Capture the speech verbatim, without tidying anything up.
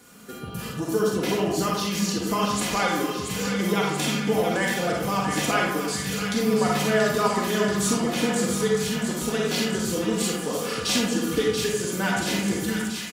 Reverse the roles, I'm Jesus, your conscious pilot. And y'all can keep on acting like pompous titles. Give me my crown, y'all can nail me to a crucifix. Use a plate, use a Lucifer. Choose your pick, this is not to be confused.